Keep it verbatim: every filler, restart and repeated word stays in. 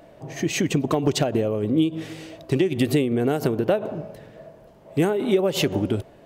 슈슈 깜부차대요. 이 된대기 진행이면은 상대다 야 예와시부도